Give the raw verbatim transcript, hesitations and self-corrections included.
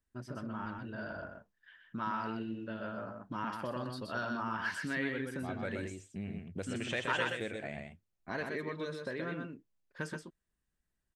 مثلا مع ال مع ال مع فرنسا، آه مع اسمها ايه، باريس سان مع جيرمان. باريس. مم. بس مش بس مش شايفها شايف عارف فرقة يعني. عارف ايه برضه يا اسطى، تقريبا خسروا